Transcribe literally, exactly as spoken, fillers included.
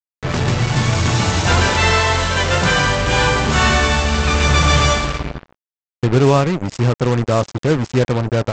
පෙබරවාරි විසිහතර වෙනිදා සිට විසිඅට වෙනිදා